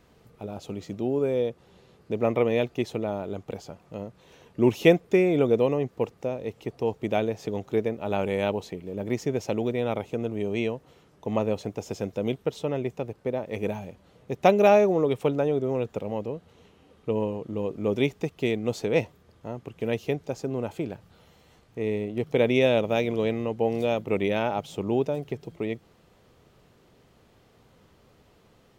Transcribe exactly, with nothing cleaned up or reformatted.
a la solicitud de, de plan remedial que hizo la, la empresa. ¿eh? Lo urgente y lo que a todos nos importa es que estos hospitales se concreten a la brevedad posible. La crisis de salud que tiene la región del Biobío, con más de doscientas sesenta mil personas en listas de espera, es grave. Es tan grave como lo que fue el daño que tuvimos en el terremoto. Lo, lo, lo triste es que no se ve, ¿eh? porque no hay gente haciendo una fila. Eh, yo esperaría de verdad que el gobierno ponga prioridad absoluta en que estos proyectos